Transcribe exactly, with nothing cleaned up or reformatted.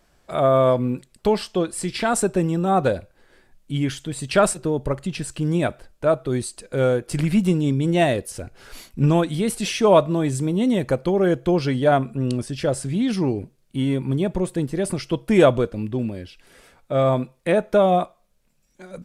э, то, что сейчас это не надо, и что сейчас этого практически нет, да, то есть э, телевидение меняется. Но есть еще одно изменение, которое тоже я м, сейчас вижу, и мне просто интересно, что ты об этом думаешь. Э, это